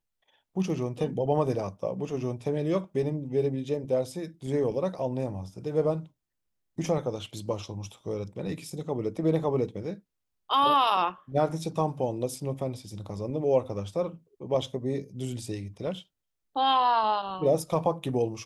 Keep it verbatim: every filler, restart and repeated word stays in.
Bu çocuğun tem babama dedi hatta. Bu çocuğun temeli yok. Benim verebileceğim dersi düzey olarak anlayamaz dedi. Ve ben üç arkadaş biz başvurmuştuk öğretmene. İkisini kabul etti. Beni kabul etmedi. O Aa, neredeyse tam puanla Sinop Fen Lisesi'ni kazandım. O arkadaşlar başka bir düz liseye gittiler. aa. Biraz kapak gibi olmuş